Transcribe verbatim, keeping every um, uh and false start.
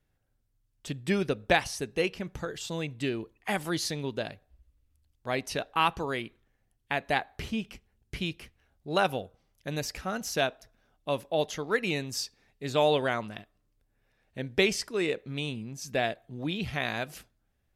to do the best that they can personally do every single day, right? To operate at that peak, peak level. And this concept of Ultraridians is all around that. And basically it means that we have